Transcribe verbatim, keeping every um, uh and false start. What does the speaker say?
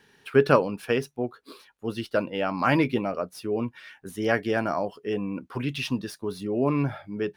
Twitter und Facebook, wo sich dann eher meine Generation sehr gerne auch in politischen Diskussionen mit